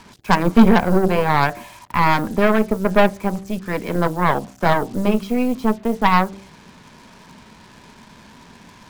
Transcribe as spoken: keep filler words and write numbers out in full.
trying to figure out who they are. Um, they're like the best kept secret in the world. So make sure you check this out.